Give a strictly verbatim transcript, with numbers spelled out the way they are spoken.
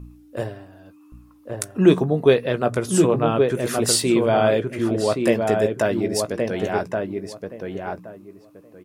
Eh, eh, lui comunque è una persona più riflessiva e più attenta ai dettagli rispetto agli altri.